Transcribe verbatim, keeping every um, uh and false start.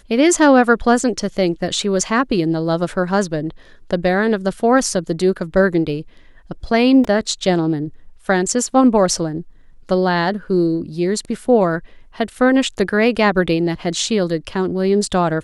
It is, however, pleasant to think that she was happy in the love of her husband, the Baron of the Forests of the Duke of Burgundy, a plain Dutch gentleman, Francis von Borselen, the lad who, years before, had furnished the grey gabardine that had shielded Count William's daughter